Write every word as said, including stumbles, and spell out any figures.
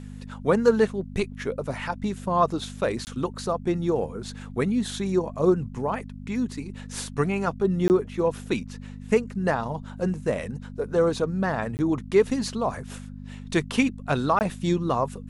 When the little picture of a happy father's face looks up in yours, when you see your own bright beauty springing up anew at your feet, think now and then that there is a man who would give his life to keep a life you love